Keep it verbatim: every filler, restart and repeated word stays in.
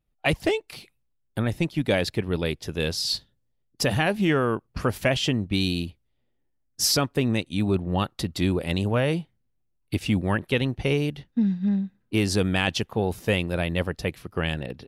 I think, and I think you guys could relate to this, to have your profession be something that you would want to do anyway, if you weren't getting paid, mm-hmm. is a magical thing that I never take for granted.